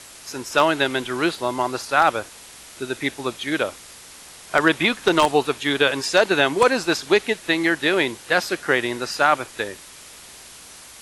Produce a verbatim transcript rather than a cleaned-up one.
and selling them in Jerusalem on the Sabbath to the people of Judah. I rebuked the nobles of Judah and said to them, "What is this wicked thing you're doing, desecrating the Sabbath day?"